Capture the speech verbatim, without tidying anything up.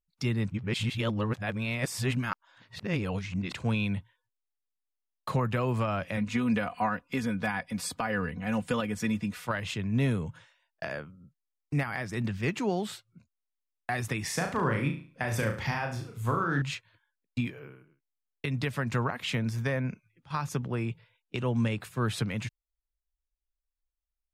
didn't stay between Cordova and Junda aren't isn't that inspiring. I don't feel like it's anything fresh and new. Uh, now, as individuals, as they separate, as their paths verge you, in different directions, then possibly it'll make for some interesting.